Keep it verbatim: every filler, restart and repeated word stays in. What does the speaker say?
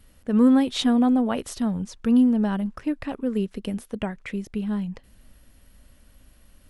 The moonlight shone on the white stones, bringing them out in clear-cut relief against the dark trees behind.